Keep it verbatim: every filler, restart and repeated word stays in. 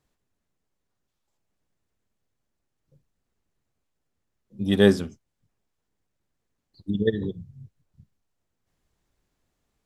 دي لازم. دي لازم.